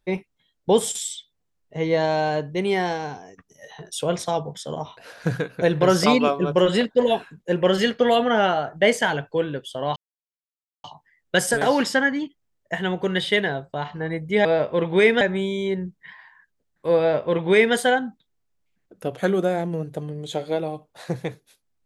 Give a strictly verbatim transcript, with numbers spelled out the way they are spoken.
ايه. بص، هي الدنيا سؤال صعب بصراحة. صعب البرازيل عامة. البرازيل طول عم- البرازيل طول عمرها دايسة على الكل بصراحة. بس أول ماشي. سنة دي احنا ما كناش هنا، فاحنا نديها أورجواي مثلا. مين؟ أورجواي مثلا. طب حلو ده يا عم، انت مشغل اهو.